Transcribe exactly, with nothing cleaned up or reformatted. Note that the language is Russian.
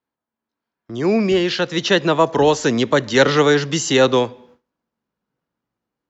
Не умеешь отвечать на вопросы, не поддерживаешь беседу.